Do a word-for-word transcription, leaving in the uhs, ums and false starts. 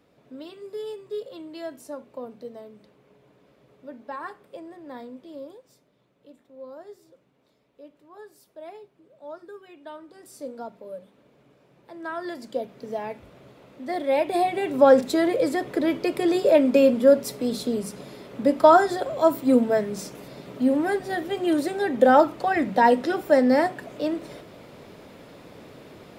mainly in the Indian subcontinent. But back in the nineties, it was it was spread all the way down till Singapore. And now let's get to that. The red-headed vulture is a critically endangered species because of humans. Humans have been using a drug called diclofenac in